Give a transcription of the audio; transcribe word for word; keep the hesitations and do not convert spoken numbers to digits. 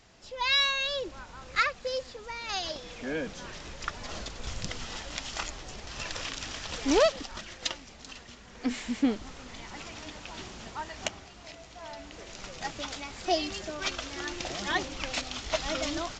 Train! I see train. Good. I think that's two stories now. No, no, they're not.